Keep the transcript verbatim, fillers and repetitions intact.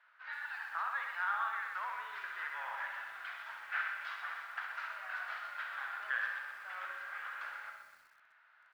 Stopping now is so mean to people. Okay.